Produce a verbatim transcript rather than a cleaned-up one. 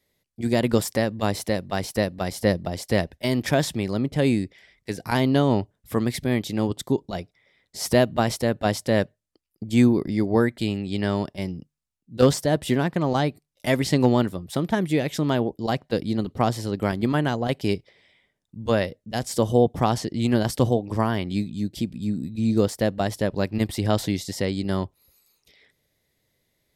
You got to go step by step by step by step by step. And trust me, let me tell you, because I know from experience, you know, with school, like step by step by step, you you're working, you know, and those steps you're not gonna like every single one of them. Sometimes you actually might like the you know the process of the grind. You might not like it, but that's the whole process. You know, that's the whole grind. You you keep you you go step by step, like Nipsey Hussle used to say. You know,